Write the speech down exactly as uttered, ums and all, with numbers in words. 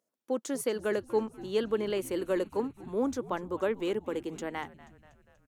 புற்று செல்களுக்கும் இயல்புநிலை செல்களுக்கும் மூன்று பண்புகள் வேறுபடுகின்றன.